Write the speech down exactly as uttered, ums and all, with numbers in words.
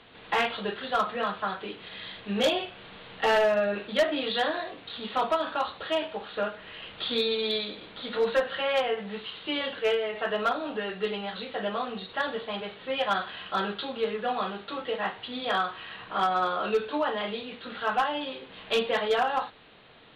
être de plus en plus en santé. Mais euh, il y a des gens qui ne sont pas encore prêts pour ça, qui, qui trouvent ça très difficile, très, ça demande de, de l'énergie, ça demande du temps de s'investir en, en auto-guérison, en auto-thérapie, en, en auto-analyse, tout le travail intérieur